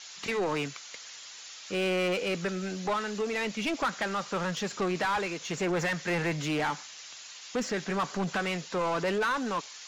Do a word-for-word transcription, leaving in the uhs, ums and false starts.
di voi. E, e buon duemilaventicinque anche al nostro Francesco Vitale che ci segue sempre in regia. Questo è il primo appuntamento dell'anno.